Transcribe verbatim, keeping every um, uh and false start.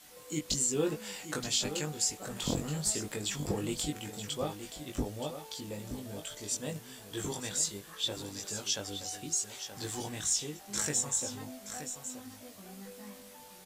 épisode. Comme à chacun de ces comptes rendus, c'est l'occasion pour l'équipe du comptoir et pour moi, qui l'anime toutes les semaines, de vous remercier, chers auditeurs, chères auditrices, de vous remercier très sincèrement, très sincèrement.